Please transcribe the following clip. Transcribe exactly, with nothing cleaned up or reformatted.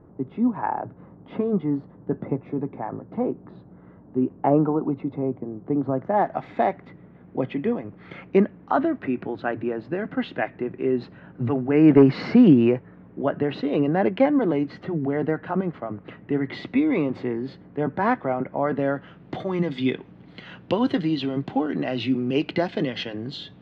that you have changes the picture the camera takes. The angle at which you take and things like that affect what you're doing. In other people's ideas, their perspective is the way they see what they're seeing, and that again relates to where they're coming from. Their experiences, their background, are their point of view. Both of these are important as you make definitions